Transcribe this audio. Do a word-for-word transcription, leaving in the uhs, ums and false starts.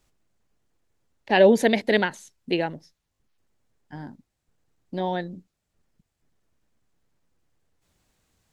Claro, un semestre más, digamos. Ah, no, en-